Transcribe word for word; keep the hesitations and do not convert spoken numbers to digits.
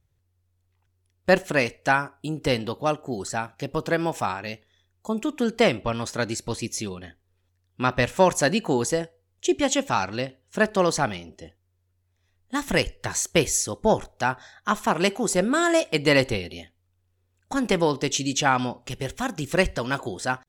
Per fretta intendo qualcosa che potremmo fare con tutto il tempo a nostra disposizione, ma per forza di cose ci piace farle frettolosamente. La fretta spesso porta a far le cose male e deleterie. Quante volte ci diciamo che per far di fretta una cosa